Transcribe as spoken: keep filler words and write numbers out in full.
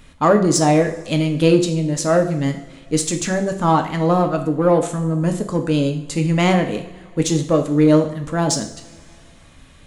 Our desire in engaging in this argument is to turn the thought and love of the world from a mythical being to humanity, which is both real and present.